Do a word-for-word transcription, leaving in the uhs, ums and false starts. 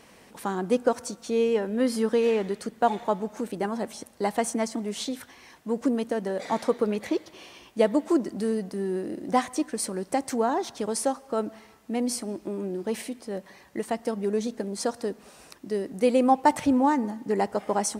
enfin, décortiquer, mesurer de toutes parts. On croit beaucoup, évidemment, à la fascination du chiffre, beaucoup de méthodes anthropométriques. Il y a beaucoup de, de, d'articles sur le tatouage qui ressort comme, même si on, on réfute le facteur biologique comme une sorte de, d'élément patrimoine de la corporation